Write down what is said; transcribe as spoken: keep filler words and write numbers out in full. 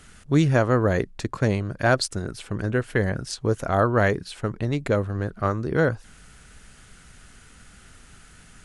We have a right to claim abstinence from interference with our rights from any government on the earth.